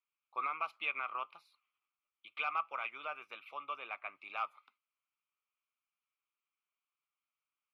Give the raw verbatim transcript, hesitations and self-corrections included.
con ambas piernas rotas, y clama por ayuda desde el fondo del acantilado.